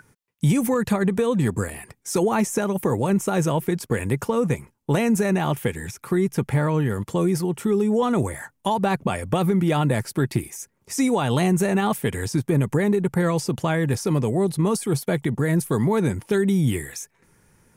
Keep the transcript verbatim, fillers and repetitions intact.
You've worked hard to build your brand, so why settle for one-size-all-fits branded clothing? Lands' End Outfitters creates apparel your employees will truly want to wear, all backed by above-and-beyond expertise. See why Lands' End Outfitters has been a branded apparel supplier to some of the world's most respected brands for more than thirty years.